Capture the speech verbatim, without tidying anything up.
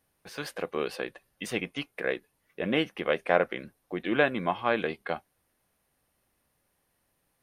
sõstrapõõsaid, isegi tikraid ja neidki vaid kärbin, kuid üleni maha ei lõika.